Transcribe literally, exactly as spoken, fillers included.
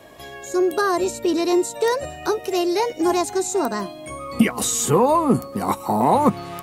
Som bare spiller en stund om kvelden når jeg skal sove. Jaså? Jaha.